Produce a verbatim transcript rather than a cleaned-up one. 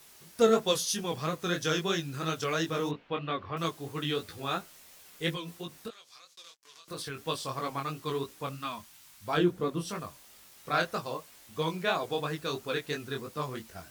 उत्तर पश्चिम भारत में जैव इंधन जलाइबार उत्पन्न घन कुहुड़ी और धुआं एवं उत्तर भारतर बृहत शिल्प सहर मानकर उत्पन्न वायु प्रदूषण प्रायतः गंगा अववाहिका उपरे केन्द्रीभूत होता है।